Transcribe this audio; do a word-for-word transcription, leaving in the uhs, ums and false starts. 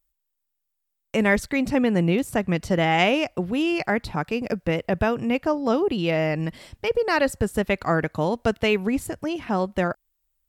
In our Screen Time in the News segment today, we are talking a bit about Nickelodeon. Maybe not a specific article, but they recently held their